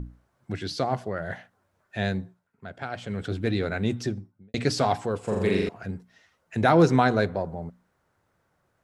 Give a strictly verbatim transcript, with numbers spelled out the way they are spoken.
which is software, and my passion, which was video, and I need to make a software for video. And, and that was my light bulb moment.